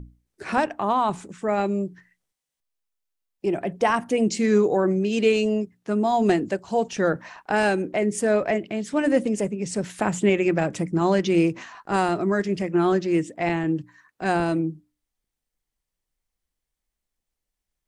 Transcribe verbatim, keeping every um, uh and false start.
cut off from, you know, adapting to or meeting the moment, the culture. Um, and so, and, and it's one of the things I think is so fascinating about technology, uh, emerging technologies, and um,